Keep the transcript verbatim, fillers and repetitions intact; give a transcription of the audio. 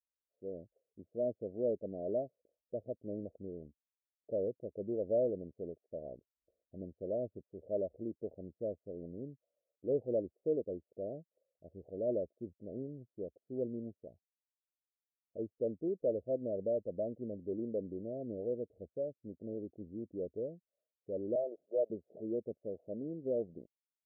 שאישרה השבוע את המהלך תחת תנאים מחמירים. כעת הכדור עבר לממשלת ספרד. הממשלה שצריכה להחליט תוך חמישה עשר ימים לא יכולה לפסול את העסקה, אך יכולה להציב תנאים שיקשו על מימושה. ההשתלטות על אחד מארבעת הבנקים הגדולים במדינה מעוררת חשש מפני ריכוזיות יתר, שעלולה לפגוע בזכויות הצרכנים והעובדים.